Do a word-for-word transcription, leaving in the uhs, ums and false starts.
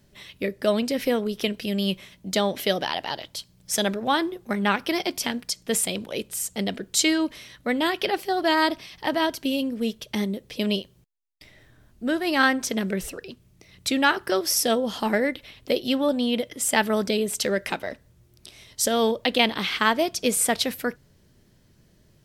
You're going to feel weak and puny. Don't feel bad about it. So number one, we're not going to attempt the same weights. And number two, we're not going to feel bad about being weak and puny. Moving on to number three. Do not go so hard that you will need several days to recover. So again, a habit is such a for